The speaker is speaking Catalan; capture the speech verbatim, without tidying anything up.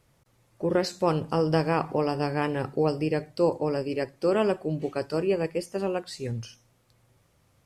Correspon al degà o la degana o al director o la directora la convocatòria d'aquestes eleccions.